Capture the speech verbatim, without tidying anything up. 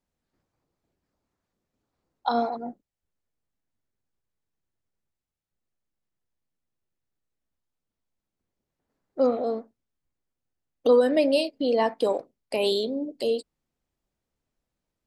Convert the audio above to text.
Ờ, ừ, ừ. Đối với mình ấy thì là kiểu cái cái